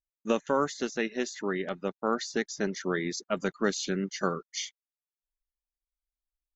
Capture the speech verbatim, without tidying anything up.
The first is a history of the first six centuries of the Christian Church.